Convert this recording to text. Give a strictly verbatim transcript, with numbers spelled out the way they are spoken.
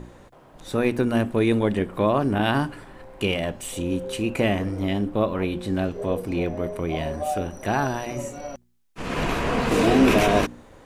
So ito na po yung order ko na K F C chicken. Yan po, original po, flavor po yan. So guys, yan guys.